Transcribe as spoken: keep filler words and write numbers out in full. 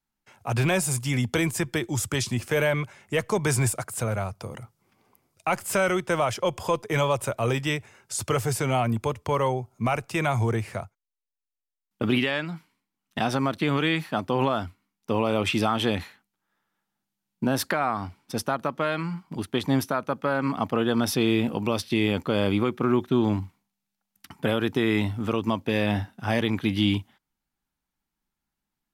A dnes sdílí principy úspěšných firem jako business akcelerátor. Akcelerujte váš obchod, inovace a lidi s profesionální podporou Martina Huricha. Dobrý den, já jsem Martin Hurich a tohle, tohle je další zážeh. Dneska se startupem, úspěšným startupem a projdeme si oblasti, jako je vývoj produktů, priority v roadmapě, hiring lidí.